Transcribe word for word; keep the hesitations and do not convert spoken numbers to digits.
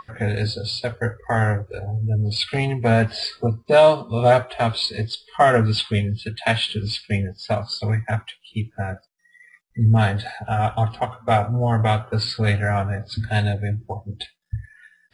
is a separate part of the, than the screen, but with Dell laptops, it's part of the screen. It's attached to the screen itself, so we have to keep that in mind. Uh, I'll talk about more about this later on. It's kind of important.